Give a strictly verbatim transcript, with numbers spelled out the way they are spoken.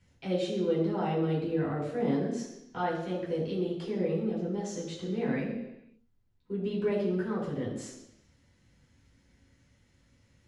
As you and I, my dear, are friends, I think that any carrying of a message to Mary would be breaking confidence.